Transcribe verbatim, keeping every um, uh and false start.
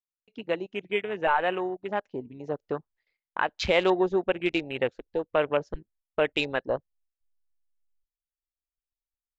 कि गली क्रिकेट में ज्यादा लोगों के साथ खेल भी नहीं सकते हो। आप छह लोगों से ऊपर की टीम नहीं रख सकते हो, पर पर्सन, पर टीम मतलब।